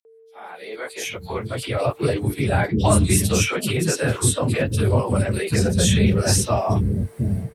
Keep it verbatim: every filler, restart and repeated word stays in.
pár évek, és akkor meg kialakul egy új világ. Az biztos, hogy kétezer-huszonkettő valóban emlékezetes év lesz a